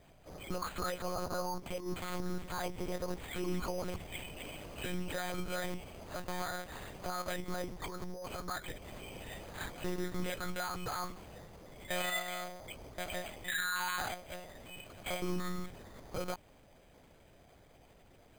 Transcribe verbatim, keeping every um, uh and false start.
Looks like a lot of old tin cans tied together with string corners. Tin cans rain, and our starving legs with water buckets. See if we can get them down, down. And with